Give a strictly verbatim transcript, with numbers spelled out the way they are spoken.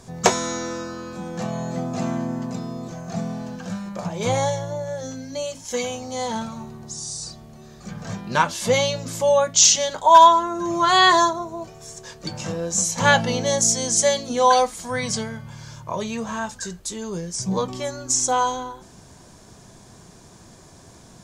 by anything else. Not fame, fortune, or wealth, because happiness is in your freezer. All you have to do is look inside.